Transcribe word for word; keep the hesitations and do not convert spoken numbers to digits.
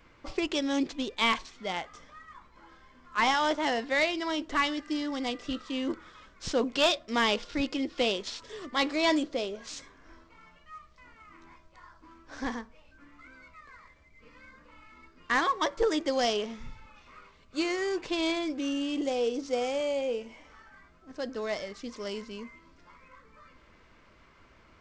Freaking moon to be asked that. I always have a very annoying time with you when I teach you, so get my freaking face. My granny face. I don't want to lead the way. You can be lazy. That's what Dora is. She's lazy.